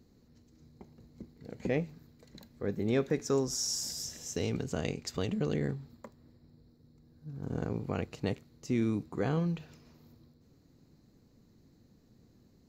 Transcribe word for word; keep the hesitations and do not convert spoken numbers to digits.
Okay, for the NeoPixels, same as I explained earlier. Uh, we want to connect to ground.